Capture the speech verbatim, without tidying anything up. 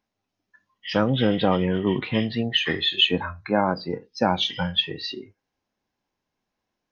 想整早年入天津水师学堂第二届驾驶班学习。